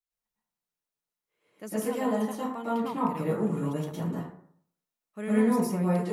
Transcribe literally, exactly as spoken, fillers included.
Den så kallade trappan knakade oroväckande. Har du någonsin varit